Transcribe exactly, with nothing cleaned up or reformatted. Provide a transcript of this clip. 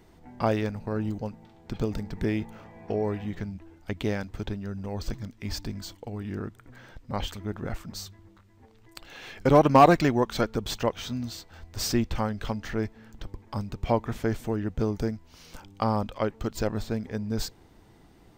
eye in where you want the building to be, or you can again put in your northing and eastings or your National Grid reference. It automatically works out the obstructions, the sea, town, country and topography for your building, and outputs everything in this